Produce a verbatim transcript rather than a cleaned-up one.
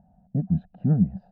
It was curious.